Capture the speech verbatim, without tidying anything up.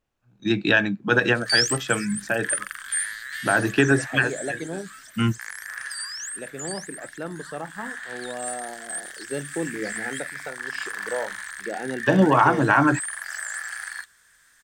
يعني بدأ يعمل حاجات وحشة من ساعتها بقى. بعد كده دي سمعت. حقيقة، لكن هو مم. لكن هو في الافلام بصراحة هو زي الفل. يعني عندك مثلا وش اجرام، جاءنا لا، البيان هو عمل التالي. عمل